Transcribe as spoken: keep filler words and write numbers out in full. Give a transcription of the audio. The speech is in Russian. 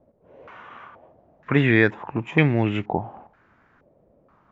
привет включи музыку